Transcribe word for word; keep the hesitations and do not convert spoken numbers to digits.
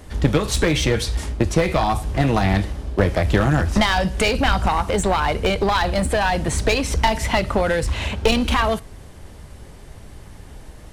to build spaceships to take off and land right back here on Earth. Now, Dave Malkoff is live, live inside the SpaceX headquarters in California.